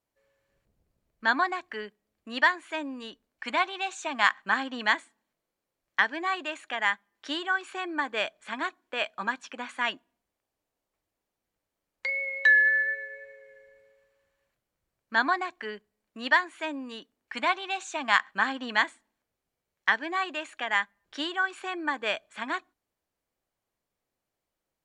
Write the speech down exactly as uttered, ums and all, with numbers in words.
まもなくにばん線に下り列車が参ります。危ないですから黄色い線まで下がってお待ちください。まもなくにばん線に下り列車が参ります。危ないですから黄色い線まで下がって